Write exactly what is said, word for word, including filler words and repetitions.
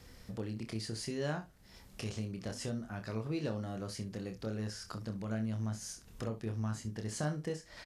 Política y Sociedad, que es la invitación a Carlos Vila, uno de los intelectuales contemporáneos más propios, más interesantes.